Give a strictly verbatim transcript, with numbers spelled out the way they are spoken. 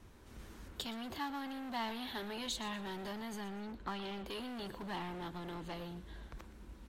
که می توانیم برای همه شهروندان زمین آینده‌ای نیکو به ارمغان آوریم.